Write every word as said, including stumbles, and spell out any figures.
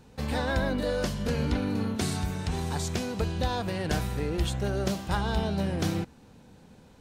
Kind of booze. I scuba dive and I fish the pilot.